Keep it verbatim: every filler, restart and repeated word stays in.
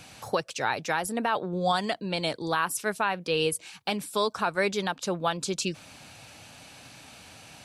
quick dry. Dries in about one minute, lasts for five days, and full coverage in up to one to two